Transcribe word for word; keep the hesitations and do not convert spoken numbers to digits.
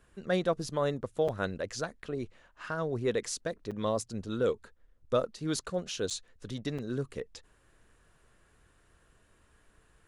He hadn't made up his mind beforehand exactly how he had expected Marston to look, but he was conscious that he didn't look it.